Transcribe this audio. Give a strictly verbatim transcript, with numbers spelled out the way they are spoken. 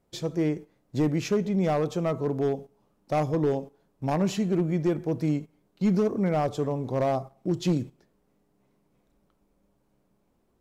সাথে যে বিষয়টি নিয়ে আলোচনা করব তা হলো মানসিক রোগীদের প্রতি কী ধরনের আচরণ করা উচিত।